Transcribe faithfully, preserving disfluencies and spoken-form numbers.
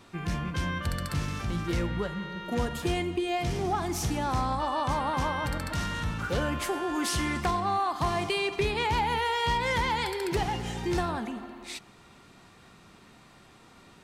也问过天边晚霞，何处是大海的边缘？那里